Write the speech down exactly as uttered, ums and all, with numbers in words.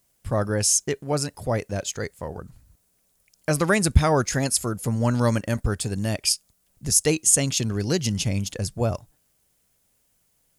progress, it wasn't quite that straightforward. As the reins of power transferred from one Roman emperor to the next, the state-sanctioned religion changed as well.